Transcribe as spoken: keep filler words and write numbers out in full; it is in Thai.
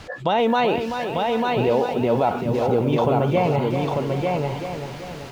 ไม่ไม่ไม่ไม่เดี๋ยวเดี๋ยวแบบเดี๋ยวเดี๋ยวมีคนมาแย่งไงเดี๋ยวมีคนมาแย่งไง